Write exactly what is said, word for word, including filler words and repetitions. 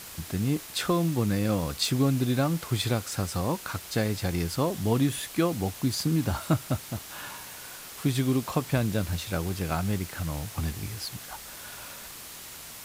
그랬더니 처음 보네요. 직원들이랑 도시락 사서 각자의 자리에서 머리 숙여 먹고 있습니다. 후식으로 커피 한잔 하시라고 제가 아메리카노 보내드리겠습니다.